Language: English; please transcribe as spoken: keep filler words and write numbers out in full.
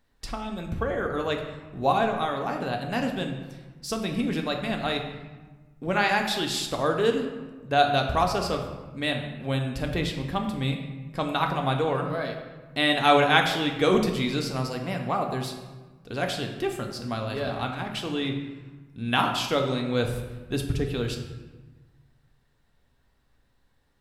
time and prayer, or like, why don't I rely to that? And that has been something huge. And like, man, I when I actually started that that process of, man, when temptation would come to me, come knocking on my door, right, and I would actually go to Jesus, and I was like, man, wow, there's there's actually a difference in my life yeah. now. I'm actually not struggling with this particular